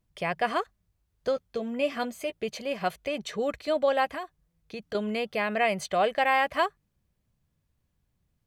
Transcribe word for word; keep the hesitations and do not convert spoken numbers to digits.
क्या कहा? तो तुमने हमसे पिछले हफ्ते झूठ क्यों बोला था कि तुमने कैमरा इंस्टॉल कराया था?